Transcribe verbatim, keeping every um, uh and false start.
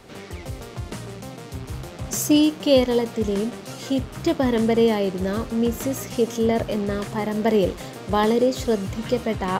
C കേരളത്തിലെ hit പരമ്പരയായിരുന്ന Mrs Hitler എന്ന പരമ്പരയിൽ വളരെ ശ്രദ്ധിക്കപ്പെട്ട